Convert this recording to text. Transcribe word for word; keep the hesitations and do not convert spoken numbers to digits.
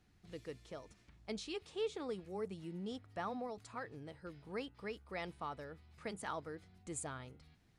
the good kilt, and she occasionally wore the unique Balmoral tartan that her great-great-grandfather, Prince Albert, designed.